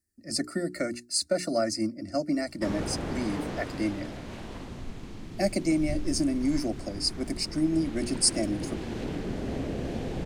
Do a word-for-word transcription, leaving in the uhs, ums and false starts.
is a career coach specializing in helping academics leave academia. Academia is an unusual place with extremely rigid standards for